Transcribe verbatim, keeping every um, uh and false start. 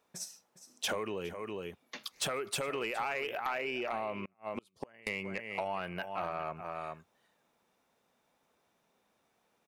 Totally, totally, to- totally. I I um was playing on um